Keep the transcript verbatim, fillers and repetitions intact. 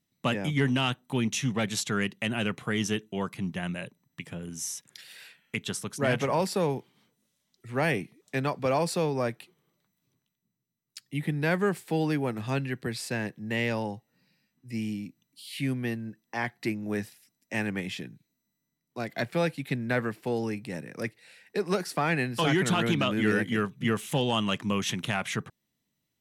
but yeah. you're not going to register it and either praise it or condemn it because it just looks right. natural. But also, right, and but also like you can never fully one hundred percent nail the human acting with animation. Like I feel like you can never fully get it. Like it looks fine, and it's oh, not you're talking about your your your full on like motion capture.